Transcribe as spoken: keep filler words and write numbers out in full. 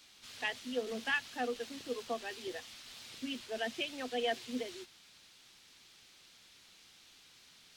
Io lo taccaro che tutto lo so capire. Qui ve la segno che io a dire di